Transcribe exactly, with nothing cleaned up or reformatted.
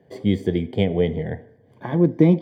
excuse that he can't win here. I would think